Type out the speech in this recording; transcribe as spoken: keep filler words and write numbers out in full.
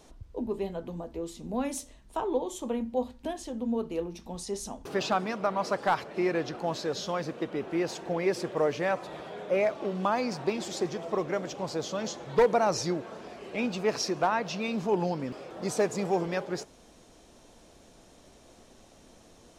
O governador Matheus Simões falou sobre a importância do modelo de concessão. O fechamento da nossa carteira de concessões e P P Ps com esse projeto é o mais bem-sucedido programa de concessões do Brasil, em diversidade e em volume. Isso é desenvolvimento